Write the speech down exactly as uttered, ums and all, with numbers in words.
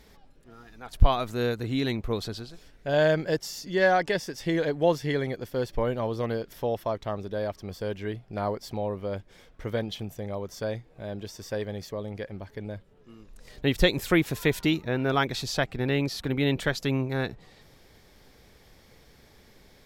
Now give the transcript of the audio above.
Right, and that's part of the, the healing process, is it? Um, it's yeah, I guess it's heal. It was healing at the first point. I was on it four or five times a day after my surgery. Now it's more of a prevention thing, I would say, um, just to save any swelling getting back in there. Mm. Now you've taken three for fifty in the Lancashire second innings. It's going to be an interesting. Uh,